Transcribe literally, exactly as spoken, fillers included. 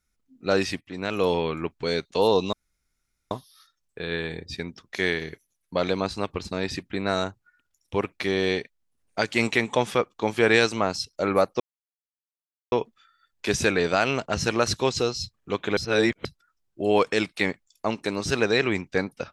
la disciplina lo, lo puede todo, ¿no? Eh, siento que vale más una persona disciplinada porque ¿a quién, quién confa- confiarías más? ¿Al vato que se le dan a hacer las cosas, lo que le hace o el que, aunque no se le dé, lo intenta?